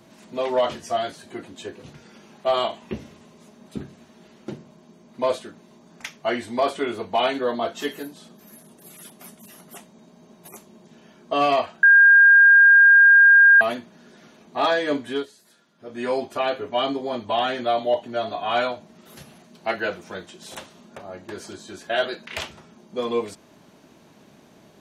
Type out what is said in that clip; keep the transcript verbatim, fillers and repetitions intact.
No rocket science to cooking chicken. Uh, mustard. I use mustard as a binder on my chickens. Uh, I am just of the old type. If I'm the one buying and I'm walking down the aisle, I grab the French's. I guess it's just habit. Don't know if it's